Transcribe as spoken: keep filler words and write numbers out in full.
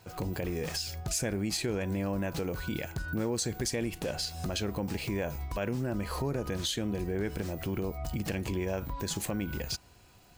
con calidez. Servicio de neonatología. Nuevos especialistas, mayor complejidad, para una mejor atención del bebé prematuro y tranquilidad de sus familias.